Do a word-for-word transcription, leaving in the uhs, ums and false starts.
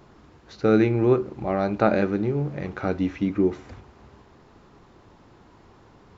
Stirling Road Maranta Avenue and Cardifi Grove